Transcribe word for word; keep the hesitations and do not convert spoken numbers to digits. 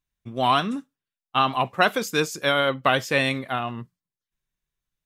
One, um, I'll preface this uh, by saying um,